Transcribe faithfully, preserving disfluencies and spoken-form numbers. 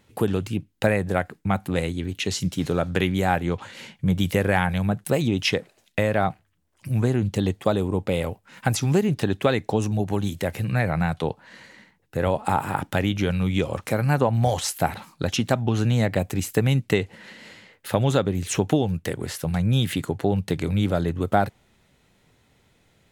quello di Predrag Matvejevic, si intitola Breviario mediterraneo. Matvejevic era un vero intellettuale europeo, anzi un vero intellettuale cosmopolita, che non era nato però a, a Parigi o a New York, era nato a Mostar, la città bosniaca tristemente famosa per il suo ponte, questo magnifico ponte che univa le due parti